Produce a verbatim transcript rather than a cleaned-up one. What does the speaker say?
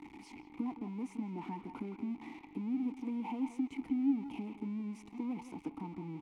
who had been listening behind the curtain, immediately hastened to communicate the news to the rest of the company.